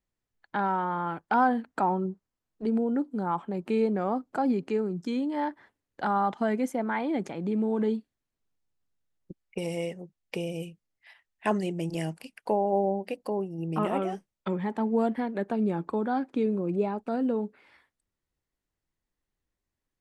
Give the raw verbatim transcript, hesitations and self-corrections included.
Ờ, ơ, còn đi mua nước ngọt này kia nữa, có gì kêu thằng Chiến á, ờ, thuê cái xe máy là chạy đi mua đi. Ok, ok. Không thì mày nhờ cái cô cái cô gì mày Ờ nói đó. ờ ừ ha, tao quên ha, để tao nhờ cô đó kêu người giao tới luôn.